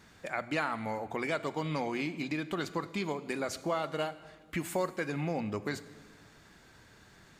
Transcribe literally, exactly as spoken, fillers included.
Abbiamo collegato con noi il direttore sportivo della squadra più forte del mondo. Questo